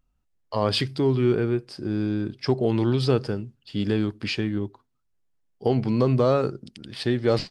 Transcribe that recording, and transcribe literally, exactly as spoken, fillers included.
Aşık da oluyor, evet. Ee, çok onurlu zaten. Hile yok, bir şey yok. Oğlum bundan daha şey bir